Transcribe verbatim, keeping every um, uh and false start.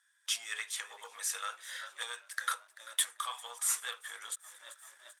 ciğeri, kebabı mesela. Evet, Türk kahvaltısı da yapıyoruz.